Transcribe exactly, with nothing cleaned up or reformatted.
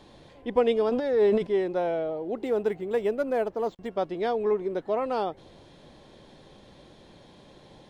இப்போ நீங்கள் வந்து இன்றைக்கி இந்த ஊட்டி வந்திருக்கீங்களா, எந்தெந்த இடத்தெல்லாம் சுற்றி பார்த்தீங்க? உங்களுக்கு இந்த கொரோனா